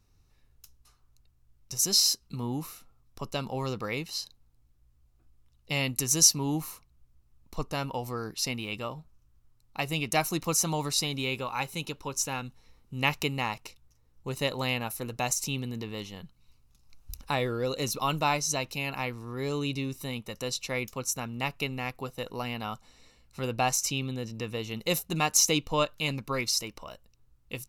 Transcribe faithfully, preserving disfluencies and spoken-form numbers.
Does this move put them over the Braves? And does this move put them over San Diego? I think it definitely puts them over San Diego. I think it puts them neck and neck with Atlanta for the best team in the division. I really, as unbiased as I can, I really do think that this trade puts them neck and neck with Atlanta for the best team in the division if the Mets stay put and the Braves stay put. If